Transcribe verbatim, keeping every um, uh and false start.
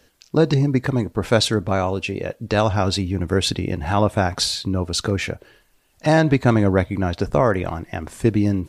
led to him becoming a professor of biology at Dalhousie University in Halifax, Nova Scotia, and becoming a recognized authority on amphibian,